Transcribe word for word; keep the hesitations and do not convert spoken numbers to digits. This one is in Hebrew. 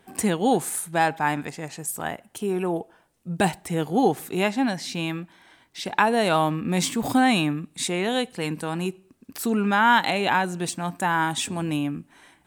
טירוף ב-אלפיים ושש עשרה, כאילו בטירוף. יש אנשים שעד היום משוכנעים שהילרי קלינטון היא צולמה אי אז בשנות ה-שמונים,